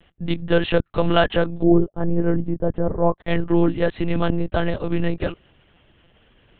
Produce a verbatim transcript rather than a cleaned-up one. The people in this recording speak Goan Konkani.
दिग्दर्शक कमलाच्या गोल आणि रणजिताच्या रॉक अँड रोल या सिनेमांनी त्याने अभिनय केला.